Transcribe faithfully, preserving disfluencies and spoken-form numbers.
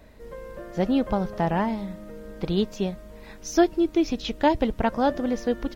За ней упала вторая, третья. Сотни тысяч капель прокладывали свой путь